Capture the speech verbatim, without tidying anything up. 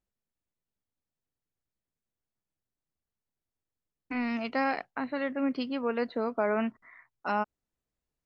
হুম, এটা আসলে তুমি ঠিকই বলেছো। কারণ